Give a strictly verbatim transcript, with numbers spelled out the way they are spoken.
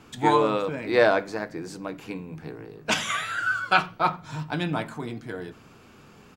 wrong thing. Yeah, exactly. This is my king period. I'm in my queen period.